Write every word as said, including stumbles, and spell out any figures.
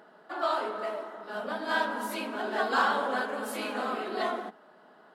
Voille, la la la rusina, la la la rusina,